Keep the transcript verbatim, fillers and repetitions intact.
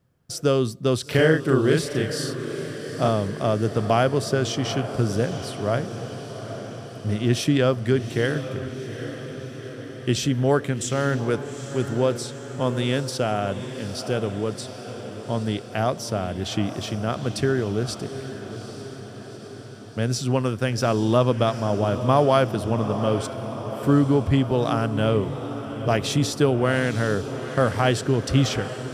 those those characteristics um, uh, that the Bible says she should possess, right? I mean, is she of good character? Is she more concerned with, with what's on the inside instead of what's on the outside? Is she is she not materialistic? Man, this is one of the things I love about my wife. My wife is one of the most frugal people I know. Like, she's still wearing her, her high school t-shirt.